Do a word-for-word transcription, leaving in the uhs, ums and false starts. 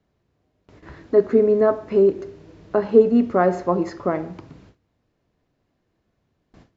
the criminal paid a heavy price for his crime